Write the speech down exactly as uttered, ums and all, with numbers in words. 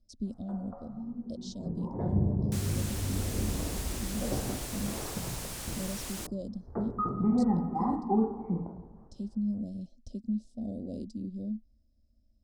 to be honorable, it shall be honorable for the people. Let us be good, not burnt, but good. Take me away, take me far away, do you hear?